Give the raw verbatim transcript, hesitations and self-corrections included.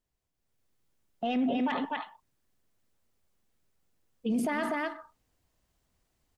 Em cũng vậy. Chính xác.